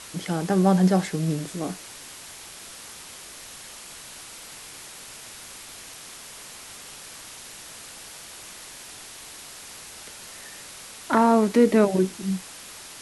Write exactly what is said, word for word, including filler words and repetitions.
天啊，但我忘他叫什么名字了。哦，对对，我